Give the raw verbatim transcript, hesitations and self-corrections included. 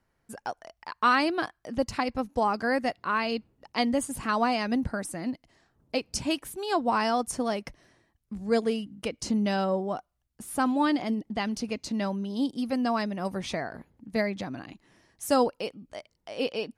I'm the type of blogger that I, and this is how I am in person. It takes me a while to like really get to know someone and them to get to know me, even though I'm an oversharer, very Gemini. So it, it, it